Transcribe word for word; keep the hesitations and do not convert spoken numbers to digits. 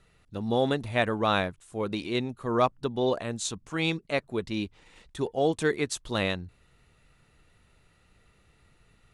The moment had arrived for the incorruptible and supreme equity to alter its plan.